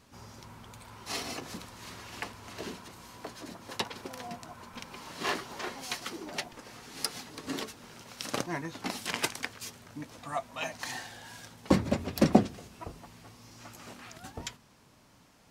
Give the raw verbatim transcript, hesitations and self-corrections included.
There it is. Drop back.